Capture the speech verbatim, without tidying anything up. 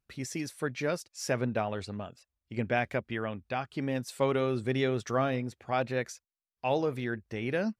P Cs for just seven dollars a month. You can back up your own documents, photos, videos, drawings, projects, all of your data